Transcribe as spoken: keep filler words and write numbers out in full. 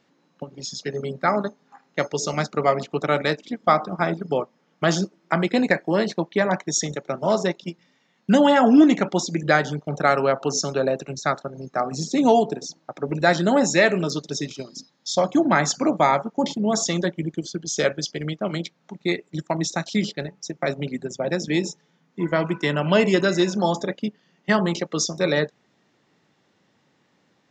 do ponto de vista experimental, né, que é a posição mais provável de encontrar elétron, de fato, é o raio de Bohr. Mas a mecânica quântica, o que ela acrescenta para nós é que não é a única possibilidade de encontrar a posição do elétron em estado fundamental. Existem outras. A probabilidade não é zero nas outras regiões. Só que o mais provável continua sendo aquilo que você observa experimentalmente, porque de forma estatística, né? Você faz medidas várias vezes e vai obtendo, a maioria das vezes mostra que realmente a posição do elétron